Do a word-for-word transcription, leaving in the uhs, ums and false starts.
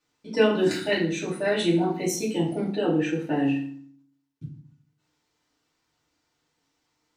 Un limiteur de frais de chauffage est moins précis qu'un compteur de chauffage.